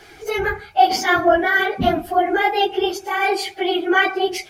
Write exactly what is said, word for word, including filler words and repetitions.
Sistema hexagonal en forma de cristalls prismàtics